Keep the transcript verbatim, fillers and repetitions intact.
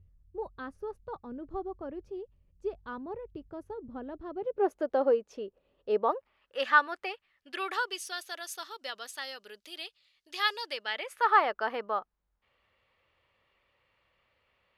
ମୁଁ ଆଶ୍ୱସ୍ତ ଅନୁଭବ କରୁଛି ଯେ ଆମର ଟିକସ ଭଲ ଭାବରେ ପ୍ରସ୍ତୁତ ହୋଇଛି ଏବଂ ଏହା ମୋତେ ଦୃଢ଼ ବିଶ୍ୱାସର ସହ ବ୍ୟବସାୟ ବୃଦ୍ଧିରେ ଧ୍ୟାନ ଦେବାରେ ସହାୟକ ହେବ।